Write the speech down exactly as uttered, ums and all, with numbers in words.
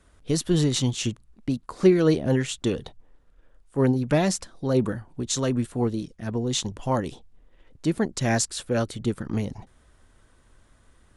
his position should be clearly understood. For in the vast labor which lay before the Abolition party, different tasks fell to different men.